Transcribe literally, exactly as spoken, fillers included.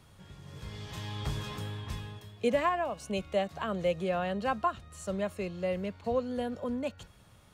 I det här avsnittet anlägger jag en rabatt som jag fyller med pollen och nektar.